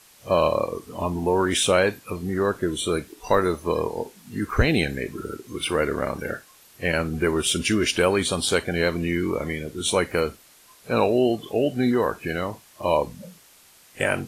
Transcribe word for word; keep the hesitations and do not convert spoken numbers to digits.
uh, on the Lower East Side of New York. It was like part of a Ukrainian neighborhood. It was right around there. And there were some Jewish delis on Second Avenue. I mean, it was like a an old, old New York, you know. Um, and